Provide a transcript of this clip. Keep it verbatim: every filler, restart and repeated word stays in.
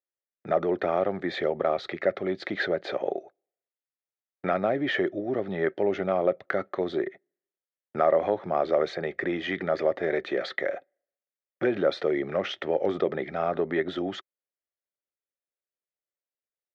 Nad oltárom visia obrázky katolíckych svätcov. Na najvyššej úrovni je položená lebka kozy. Na rohoch má zavesený krížik na zlatej retiaske. Vedľa stojí množstvo ozdobných nádobiek z úzkých